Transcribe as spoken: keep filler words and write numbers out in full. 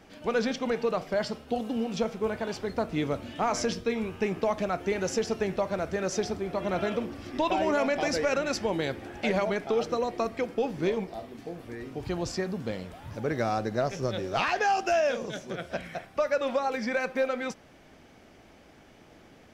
Quando a gente comentou da festa, todo mundo já ficou naquela expectativa. Ah, sexta tem, tem toca na tenda, sexta tem toca na tenda, sexta tem toca na tenda. Então, todo mundo realmente está esperando esse momento. E realmente hoje está lotado, porque o povo veio. Porque você é do bem. Obrigado, graças a Deus. Ai, meu Deus! Toca do Vale, direto na mil...